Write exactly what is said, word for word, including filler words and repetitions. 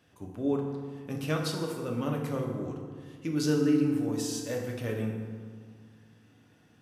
Board and councillor for the Manukau ward, he was a leading voice advocating